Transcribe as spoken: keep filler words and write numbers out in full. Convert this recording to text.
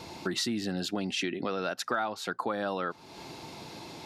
every season is wing shooting, whether that's grouse or quail or